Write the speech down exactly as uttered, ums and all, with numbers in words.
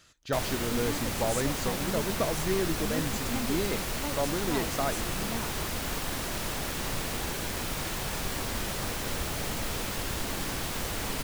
Joshua Mercy Bobbin. So, you know, we've got a really good end to the year. So I'm really excited.